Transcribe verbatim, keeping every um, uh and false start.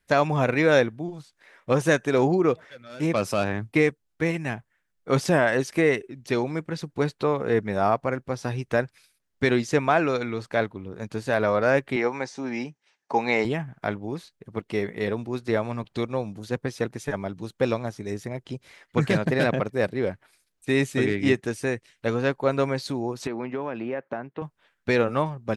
estábamos arriba del bus. O sea, te lo juro, Que no del qué, pasaje. qué pena. O sea, es que según mi presupuesto eh, me daba para el pasaje y tal, pero hice mal lo- los cálculos. Entonces, a la hora de que yo me subí con ella al bus, eh, porque era un bus, digamos, nocturno, un bus especial que se llama el bus pelón, así le dicen aquí, porque no tiene la parte de arriba. Sí, Ok, sí, y ok. entonces la cosa es que cuando me subo, según yo valía tanto, pero no,